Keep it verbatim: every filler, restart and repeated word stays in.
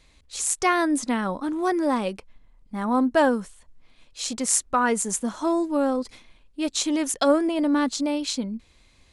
She stands now on one leg, now on both. She despises the whole world, yet she lives only in imagination.